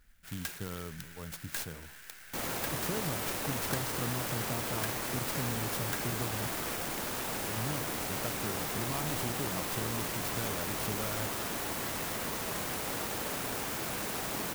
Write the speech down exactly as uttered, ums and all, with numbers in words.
těch vojenských sil. Co je zač kurská strana P K K, kurské milice, Kurdové? No, no tak primárně jsou to nacionalistické levicové